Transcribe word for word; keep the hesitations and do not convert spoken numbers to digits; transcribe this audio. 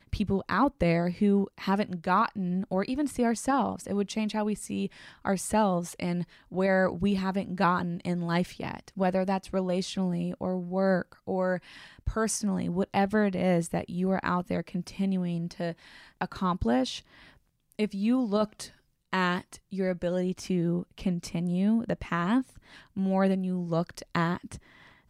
people out there who haven't gotten or even see ourselves. It would change how we see ourselves and where we haven't gotten in life yet, whether that's relationally or work or personally, whatever it is that you are out there continuing to accomplish. If you looked at your ability to continue the path more than you looked at